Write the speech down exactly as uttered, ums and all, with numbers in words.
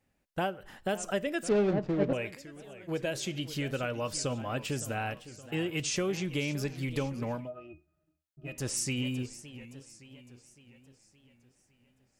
That that's I think that's the other thing with like with S G D Q that I love so much is that it, it shows you games that you don't normally get to see